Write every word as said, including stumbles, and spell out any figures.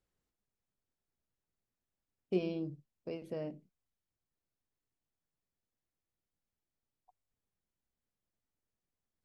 Sim, pois é.